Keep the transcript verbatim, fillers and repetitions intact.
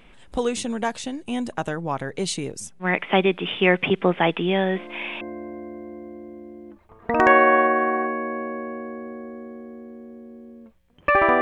pollution reduction, and other water issues. We're excited to hear people's ideas.